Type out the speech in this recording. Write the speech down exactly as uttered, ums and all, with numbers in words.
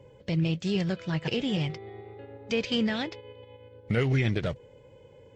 Ben made you look like an idiot. Did he not? No, we ended up